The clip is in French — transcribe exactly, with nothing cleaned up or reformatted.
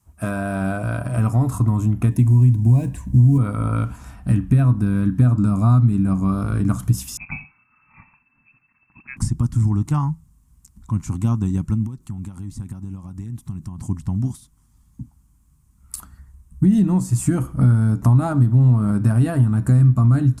euh, elles rentrent dans une catégorie de boîte où euh, elles perdent, elles perdent leur âme et leur, euh, et leur spécificité. C'est pas toujours le cas. Hein. Quand tu regardes, il y a plein de boîtes qui ont réussi à garder leur A D N tout en étant introduites en bourse. Oui, non, c'est sûr. Euh, t'en as, mais bon, euh, derrière, il y en a quand même pas mal